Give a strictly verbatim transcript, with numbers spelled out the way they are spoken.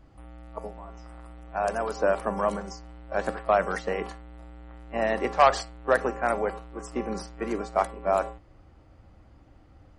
a couple months. Uh, and that was uh, from Romans uh, chapter five, verse eight. And it talks directly kind of what, what Stephen's video was talking about.